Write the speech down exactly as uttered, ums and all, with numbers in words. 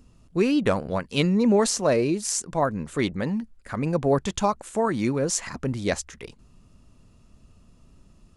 We don't want any more slaves, pardon, freedmen, coming aboard to talk for you as happened yesterday.